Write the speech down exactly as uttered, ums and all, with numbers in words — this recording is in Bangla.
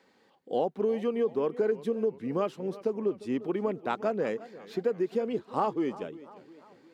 অপ্রয়োজনীয় দরকারের জন্য বীমা সংস্থাগুলো যে পরিমাণ টাকা নেয় সেটা দেখে আমি হা হয়ে যাই।